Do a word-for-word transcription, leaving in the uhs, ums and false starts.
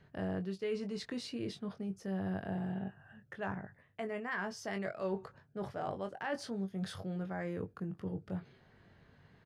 Uh, dus deze discussie is nog niet uh, uh, klaar. En daarnaast zijn er ook nog wel wat uitzonderingsgronden waar je op kunt beroepen.